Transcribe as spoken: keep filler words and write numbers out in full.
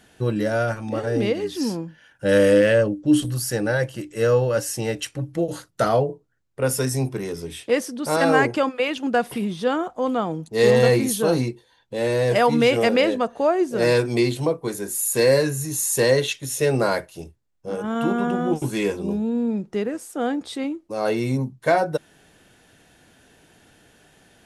olhar É mais. mesmo? É, o curso do Senac é o, assim, é tipo portal para essas empresas. Esse do Ah, Senac o- é o mesmo da Firjan ou não? Tem um da é isso Firjan. aí. É, É, o me... é a Fijan, é, mesma coisa? é a mesma coisa. SESI, SESC, Senac. Ah, tudo do Ah, governo. sim, interessante, hein? Aí cada